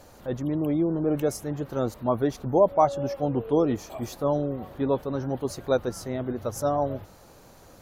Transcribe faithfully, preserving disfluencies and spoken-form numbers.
é diminuir o número de acidentes de trânsito, uma vez que boa parte dos condutores estão pilotando as motocicletas sem habilitação.